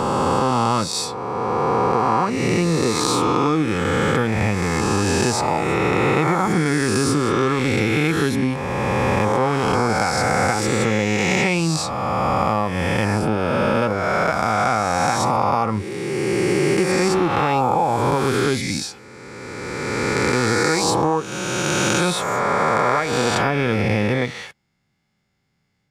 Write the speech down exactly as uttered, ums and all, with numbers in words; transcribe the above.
Just right in the timing of the pandemic.